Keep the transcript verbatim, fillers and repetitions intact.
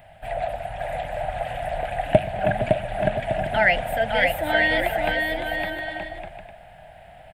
All right, so this All right, one.